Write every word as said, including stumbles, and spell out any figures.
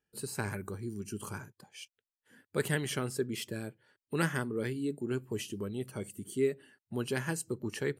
سحرگاهی وجود خواهد داشت. با کمی شانس بیشتر اونا همراهی یه گروه پشتیبانی تاکتیکی مجهز به قوچای